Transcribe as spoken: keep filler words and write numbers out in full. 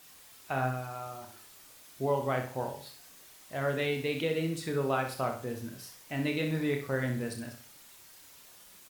uh, worldwide corals, or they, they get into the livestock business and they get into the aquarium business.